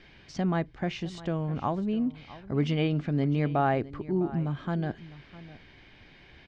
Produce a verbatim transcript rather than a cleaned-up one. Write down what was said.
semi-precious stone olivine originating from the nearby Pu'u Mahana